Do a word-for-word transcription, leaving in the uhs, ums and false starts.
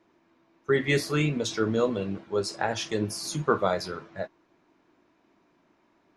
Previously Mister Millman was Ashkin's supervisor at